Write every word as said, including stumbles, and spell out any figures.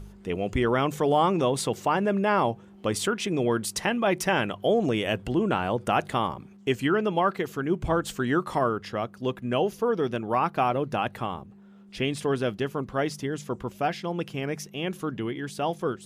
They won't be around for long, though, so find them now by searching the words ten by ten only at Blue Nile dot com. If you're in the market for new parts for your car or truck, look no further than rock auto dot com. Chain stores have different price tiers for professional mechanics and for do-it-yourselfers.